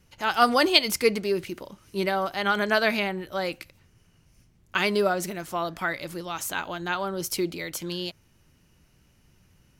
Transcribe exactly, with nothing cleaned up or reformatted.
On one hand, it's good to be with people, you know, and on another hand, like, I knew I was going to fall apart if we lost that one. That one was too dear to me.